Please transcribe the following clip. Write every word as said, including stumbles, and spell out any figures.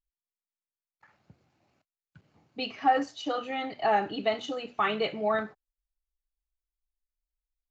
because children um, eventually find it more important